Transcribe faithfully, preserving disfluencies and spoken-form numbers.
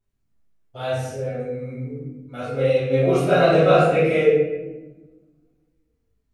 Más, em, más me, me gustan, además de que